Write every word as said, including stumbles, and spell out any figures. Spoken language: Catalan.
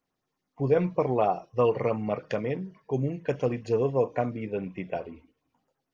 Podem parlar del reemmarcament com un catalitzador del canvi identitari.